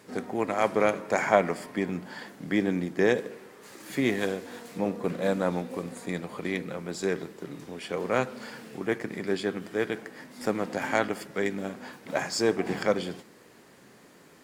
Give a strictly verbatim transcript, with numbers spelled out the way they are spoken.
تكون عبر تحالف بين بين النداء فيه ممكن أنا ممكن اثنين أخرين أو ما زالت المشاورات، ولكن إلى جانب ذلك ثم تحالف بين الأحزاب اللي خرجت